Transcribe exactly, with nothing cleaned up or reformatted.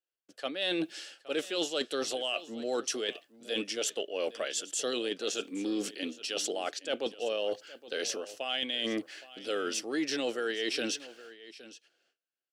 come in, but it feels like there's a lot more to it than just the oil price. It certainly doesn't move in just lockstep with oil. There's refining, there's regional variations.